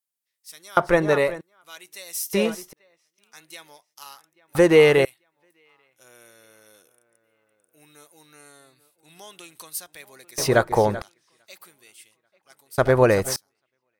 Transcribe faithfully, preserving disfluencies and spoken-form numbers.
Se andiamo a prendere vari testi, andiamo a vedere uh, un, un, un mondo inconsapevole che si racconta. Ecco invece la consapevolezza